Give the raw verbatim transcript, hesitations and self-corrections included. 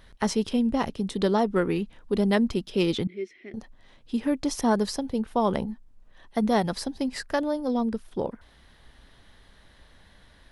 As he came back into the library with an empty cage in his hand, he heard the sound of something falling, and then of something scuttling along the floor.